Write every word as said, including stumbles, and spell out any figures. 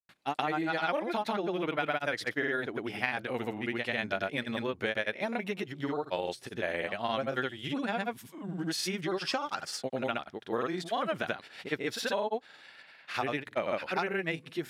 Uh, yeah, I want to talk, talk a little bit about that experience that we had over the weekend uh, in, in a little bit, and I'm going to get your calls today on whether you have received your shots or not, or at least one of them. If, if so, how did it go? How did it make you